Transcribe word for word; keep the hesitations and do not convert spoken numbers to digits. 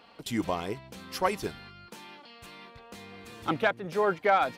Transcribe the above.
To you by Triton. I'm Captain George Gods.